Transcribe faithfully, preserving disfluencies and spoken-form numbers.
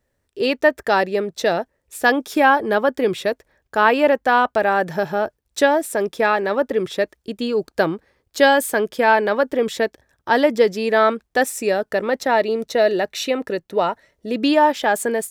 एतत् कार्यं च संख्या नवत्रिंशत्, कायरतापराधः च संख्या नवत्रिंशत् इति उक्तं च संख्या नवत्रिंशत् अल जजीरां तस्य कर्मचारीं च लक्ष्यं कृत्वा लिबिया शासनस्य